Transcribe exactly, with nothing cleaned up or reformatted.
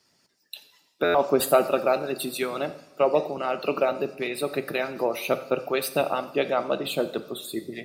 Però quest'altra grande decisione provoca un altro grande peso che crea angoscia per questa ampia gamma di scelte possibili.